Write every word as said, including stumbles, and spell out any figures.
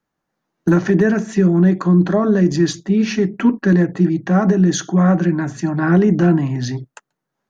La federazione controlla e gestisce tutte le attività delle squadre nazionali danesi.